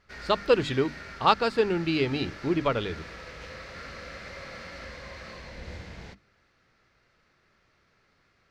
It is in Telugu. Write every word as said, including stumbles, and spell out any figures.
సప్తఋషులు ఆకాశం నుండి ఏమీ ఊడిపడలేదు.